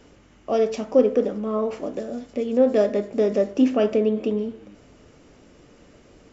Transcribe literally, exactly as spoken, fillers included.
or the charcoal they put the mouth or the the you know the the the the teeth whitening thingy